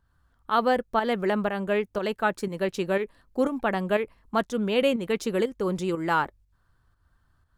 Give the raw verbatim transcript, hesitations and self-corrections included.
அவர் பல விளம்பரங்கள், தொலைக்காட்சி நிகழ்ச்சிகள், குறும்படங்கள் மற்றும் மேடை நிகழ்ச்சிகளில் தோன்றியுள்ளார்.